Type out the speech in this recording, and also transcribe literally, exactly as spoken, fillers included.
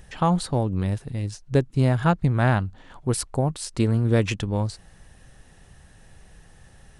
household myth is that the unhappy man was caught stealing vegetables.